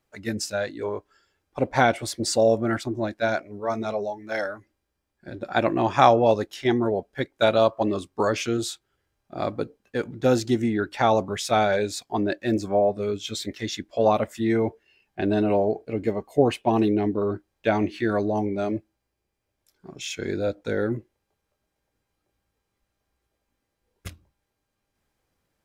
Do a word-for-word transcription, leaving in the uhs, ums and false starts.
against that, you'll put a patch with some solvent or something like that and run that along there. And I don't know how well the camera will pick that up on those brushes, uh, but it does give you your caliber size on the ends of all those, just in case you pull out a few, and then it'll it'll give a corresponding number down here along them. I'll show you that there.